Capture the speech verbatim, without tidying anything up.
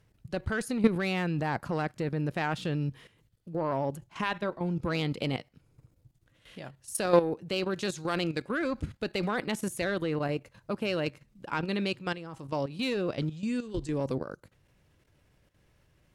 the person who ran that collective in the fashion world had their own brand in it. Yeah. So they were just running the group, but they weren't necessarily like, okay, like I'm going to make money off of all you and you will do all the work.